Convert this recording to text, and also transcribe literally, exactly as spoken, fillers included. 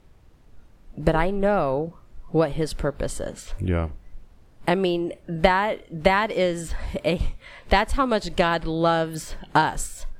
but I know what his purpose is. Yeah. I mean, that that is a that's how much God loves us.